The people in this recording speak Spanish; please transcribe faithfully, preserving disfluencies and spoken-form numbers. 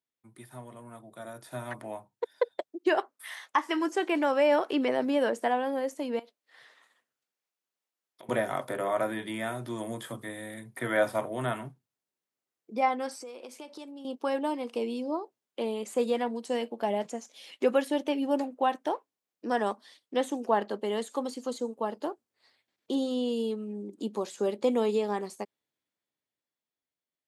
Empieza a volar una cucaracha, buah. Yo hace mucho que no veo y me da miedo estar hablando de esto y ver. Hombre, ah, pero ahora de día dudo mucho que, que veas alguna, ¿no? Ya no sé, es que aquí en mi pueblo en el que vivo eh, se llena mucho de cucarachas. Yo por suerte vivo en un cuarto, bueno, no es un cuarto, pero es como si fuese un cuarto y, mm, y por suerte no llegan hasta